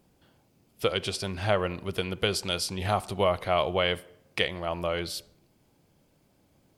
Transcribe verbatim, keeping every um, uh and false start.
that are just inherent within the business, and you have to work out a way of getting around those